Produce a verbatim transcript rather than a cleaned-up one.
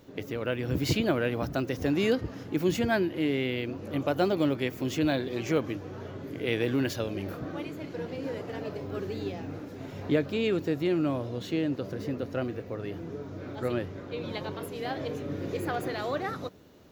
Este, horarios de oficina, horarios bastante extendidos y funcionan eh, empatando con lo que funciona el, el shopping eh, de lunes a domingo. ¿Cuál es el promedio de trámites por día? Y aquí usted tiene unos doscientos, trescientos trámites por día. Promedio. ¿Y la capacidad, es, esa va a ser ahora? O